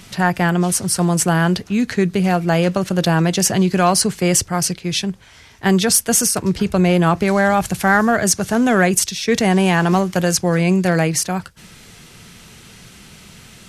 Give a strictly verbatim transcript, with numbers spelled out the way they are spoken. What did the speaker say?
attack animals on someone's land, you could be held liable for the damages, and you could also face prosecution. And just this is something people may not be aware of. The farmer is within their rights to shoot any animal that is worrying their livestock.